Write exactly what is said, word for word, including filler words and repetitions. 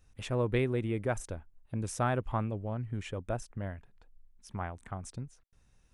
I shall obey Lady Augusta, and decide upon the one who shall best merit it, smiled Constance.